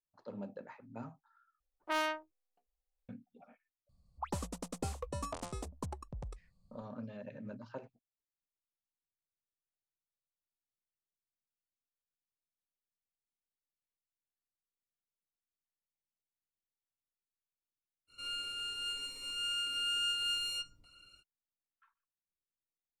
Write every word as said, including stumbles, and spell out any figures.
أكتر مادة بحبها. آه أنا لما دخلت